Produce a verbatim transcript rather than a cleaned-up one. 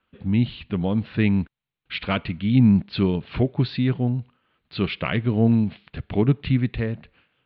mich The One Thing Strategien zur Fokussierung, zur Steigerung der Produktivität,